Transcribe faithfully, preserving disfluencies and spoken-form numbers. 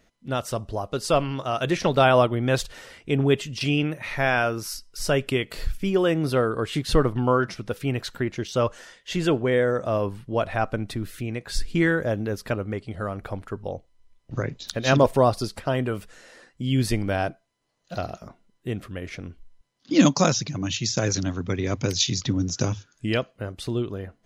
not subplot, but some uh, additional dialogue we missed in which Jean has psychic feelings, or, or she sort of merged with the Phoenix creature. So she's aware of what happened to Phoenix here, and it's kind of making her uncomfortable. Right. And she, Emma Frost is kind of using that uh, information. You know, classic Emma. She's sizing everybody up as she's doing stuff. Yep, absolutely.